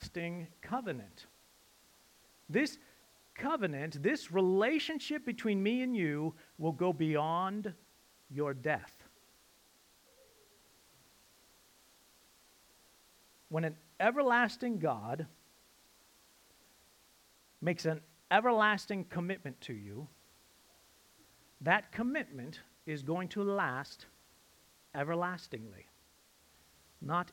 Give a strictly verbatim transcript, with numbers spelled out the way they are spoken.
everlasting covenant. This covenant, this relationship between me and you will go beyond your death. When an everlasting God makes an everlasting commitment to you, that commitment is going to last everlastingly, not